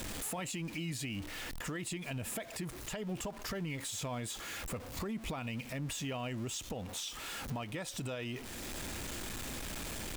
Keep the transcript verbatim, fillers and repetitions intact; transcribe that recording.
Fighting Easy, creating an effective tabletop training exercise for pre-planning M C I response. My guest today